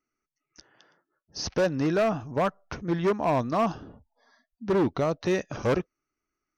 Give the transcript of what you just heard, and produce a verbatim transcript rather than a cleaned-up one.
Spennila vart mellom anna bruka til hørk